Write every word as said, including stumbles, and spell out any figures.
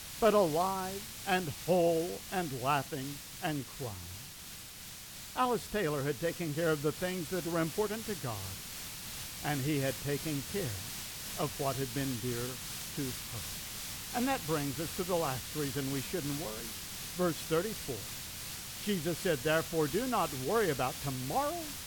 but alive and whole and laughing and crying. Alice Taylor had taken care of the things that were important to God, and he had taken care of what had been dear to her. And that brings us to the last reason we shouldn't worry. Verse thirty-four. Jesus said, "Therefore do not worry about tomorrow,